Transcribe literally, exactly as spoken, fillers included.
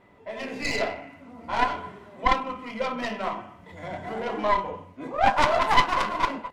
Energia. Hein? One, two, three, you're men now. You have mambo.